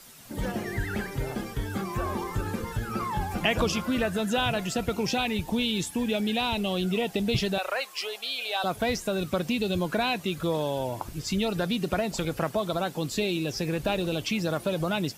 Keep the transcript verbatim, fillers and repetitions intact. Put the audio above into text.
Eccoci qui la Zanzara, Giuseppe Cruciani qui in studio a Milano, in diretta invece da Reggio Emilia alla festa del Partito Democratico. Il signor David Parenzo che fra poco avrà con sé il segretario della C I S A Raffaele Bonanni.